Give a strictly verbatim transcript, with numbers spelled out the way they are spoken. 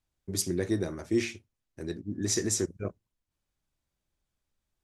بسم الله كده ما فيش. يعني لسه لسه.